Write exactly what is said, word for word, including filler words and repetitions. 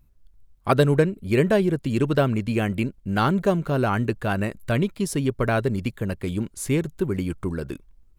அதனுடன் இரண்டாயிரத்து இருபதாம் நிதியாண்டின் நான்காம் கால ஆண்டுக்கான தணிக்கை செய்யப்படாத நிதிக் கணக்கையும் சேர்த்து வெளியிட்டுள்ளது.